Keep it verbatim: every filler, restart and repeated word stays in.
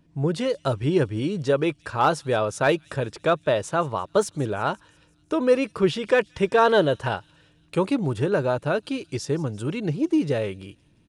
मुझे अभी अभी जब एक खास व्यावसायिक खर्च का पैसा वापस मिला तो मेरी खुशी का ठिकाना न था क्योंकि मुझे लगा था कि इसे मंज़ूरी नहीं दी जाएगी।